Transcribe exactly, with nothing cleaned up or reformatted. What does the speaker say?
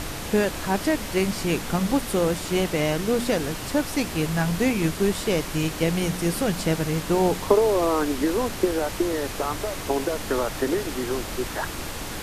그 타적 정시 강부소 시에 루셜 첩식이 낭도 유구시에 디게미 지손 제버리도 코로나 지손 제가티 담다 동다 제가 되는 지손 기타